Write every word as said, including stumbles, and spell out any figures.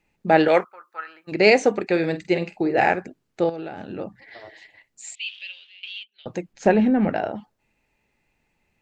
valor por, por el ingreso, porque obviamente tienen que cuidar todo la- lo... Sí, pero de ahí no te sales enamorado.